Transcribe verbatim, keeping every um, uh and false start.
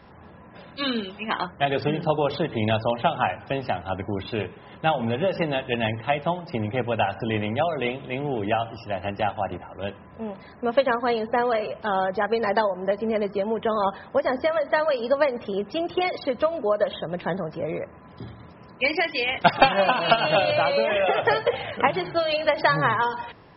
嗯，你好。那就孙透过视频呢，从上海分享他的故事。那我们的热线呢仍然开通，请您可以拨打四零零幺二零零五五幺，一起来参加话题讨论。嗯，那么非常欢迎三位呃嘉宾来到我们的今天的节目中哦。我想先问三位一个问题：今天是中国的什么传统节日？元宵节。答对了。还是苏云在上海啊。